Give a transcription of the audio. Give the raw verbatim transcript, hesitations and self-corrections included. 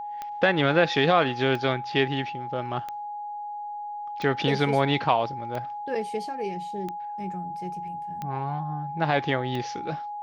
但你们在学校里就是这种阶梯评分吗？就平对，学校时模拟考什么的？对学校里也是那种阶梯评分。哦，那还挺有意思的。